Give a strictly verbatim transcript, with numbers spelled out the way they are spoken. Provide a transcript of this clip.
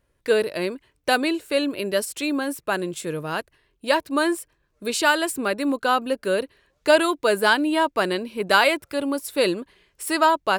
کٔر أمۍ Tamil film industry منٛز پنٕنۍ شروٗعات، یَتھ منٛز وشالَس مدِ مقابلہٕ کٔر کرو پزہانیا پنٕنۍ ہدایت کٔرمٕژ فلم سِوا۔